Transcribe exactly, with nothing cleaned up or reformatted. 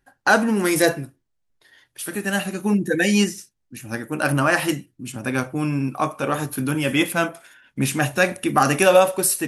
قبل مميزاتنا. مش فكره ان انا محتاج اكون متميز، مش محتاج اكون اغنى واحد، مش محتاج اكون اكتر واحد في الدنيا بيفهم. مش محتاج بعد كده بقى في قصه